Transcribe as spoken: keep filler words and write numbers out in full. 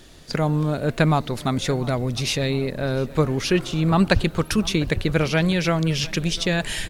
Którą tematów nam się udało dzisiaj poruszyć i mam takie poczucie i takie wrażenie, że oni rzeczywiście